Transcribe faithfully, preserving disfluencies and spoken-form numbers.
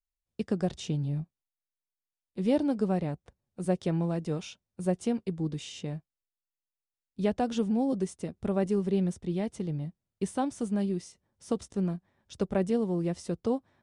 и к огорчению. Верно говорят, за кем молодежь, за тем и будущее. Я также в молодости проводил время с приятелями, и сам сознаюсь, собственно, что проделывал я все то,